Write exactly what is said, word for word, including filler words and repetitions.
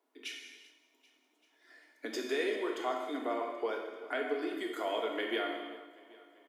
And today we're talking about what I believe you call it, and maybe I'm